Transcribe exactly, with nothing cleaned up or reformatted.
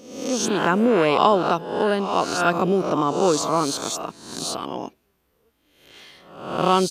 Mikään muu ei auta, olen valmis vaikka muuttamaan pois Ranskasta, hän sanoo. Rans-